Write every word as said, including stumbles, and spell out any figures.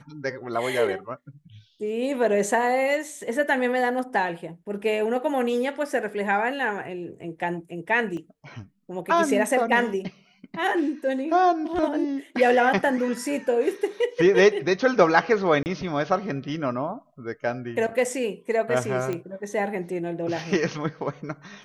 la voy a ver, ¿no? Sí, pero esa es, esa también me da nostalgia, porque uno como niña pues se reflejaba en, la, en, en, can, en Candy, como que quisiera ser Candy. Anthony, Anthony. Y hablaban tan dulcito, ¿viste? Sí, de, de hecho el doblaje es buenísimo, es argentino, ¿no? De Candy. Creo que sí, creo que Ajá. sí, sí, creo que sea argentino el doblaje. Sí, es muy bueno.